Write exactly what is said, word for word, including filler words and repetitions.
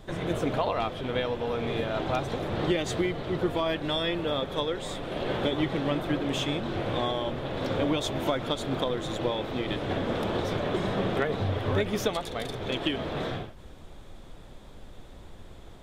There's even some color option available in the uh, plastic? Yes, we, we provide nine uh, colors that you can run through the machine. Um, and we also provide custom colors as well if needed. Great. Thank you so much, Mike. Thank you.